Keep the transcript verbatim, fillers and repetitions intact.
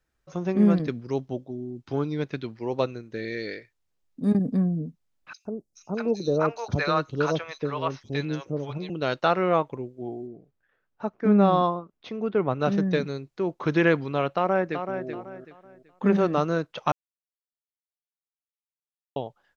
선생님한테 음, 물어보고 부모님한테도 물어봤는데 음, 음. 한, 한국 내가 한국 가정에 내가 들어갔을 가정에 때는 들어갔을 때는 부모님처럼 부모님 한국 날 따르라 그러고 음, 학교나 친구들 만났을 음, 때는 또 그들의 문화를 따라야 따라야 되고 되고 그래서 음, 나는